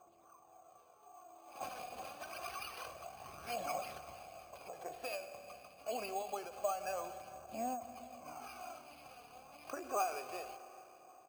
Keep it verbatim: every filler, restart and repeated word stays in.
You know, like I said, only one way to find out. Yeah. Pretty glad I did.